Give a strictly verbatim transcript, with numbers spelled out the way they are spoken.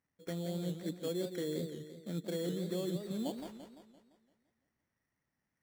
tengo un escritorio que entre él y yo hicimos.